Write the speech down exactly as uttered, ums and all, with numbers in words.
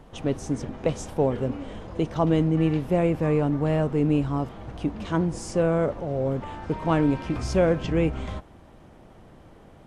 Medicines are best for them. They come in, they may be very, very unwell, they may have acute cancer or requiring acute surgery.